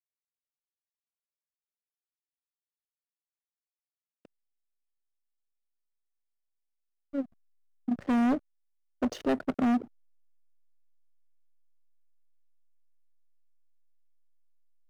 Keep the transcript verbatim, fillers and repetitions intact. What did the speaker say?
Hm, okay. Hört sich lecker an.